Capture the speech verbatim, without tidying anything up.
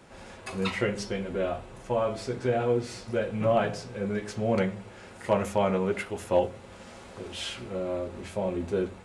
And then Trent spent about five or six hours that night and the next morning trying to find an electrical fault, which uh, we finally did.